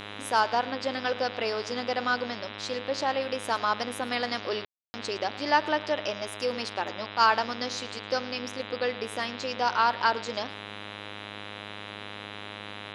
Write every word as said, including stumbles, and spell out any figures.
സാധാരണ ജനങ്ങൾക്ക് പ്രയോജനകരമാകുമെന്നും ശില്പശാലയുടെ സമാപന സമ്മേളനം ഉദ്ഘാടനം ചെയ്ത ജില്ലാ collector N S K Umesh പറഞ്ഞു. പാഠമൊന്ന് ശുചിത്വം നെയിം സ്ലിപ്പുകൾ ഡിസൈൻ ചെയ്ത ആർ അർജുന്